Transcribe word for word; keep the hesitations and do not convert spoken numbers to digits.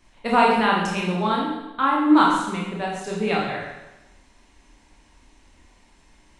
If I cannot attain the one, I must make the best of the other.